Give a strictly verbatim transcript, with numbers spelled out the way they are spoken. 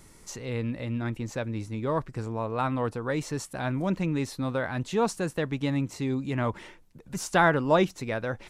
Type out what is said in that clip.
in in nineteen seventies New York, because a lot of landlords are racist, and one thing leads to another, and just as they're beginning to, you know, start a life together,